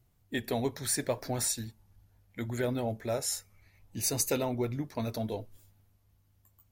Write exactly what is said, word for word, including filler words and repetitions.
Étant repoussé par Poincy, le gouverneur en place, il s'installa en Guadeloupe en attendant.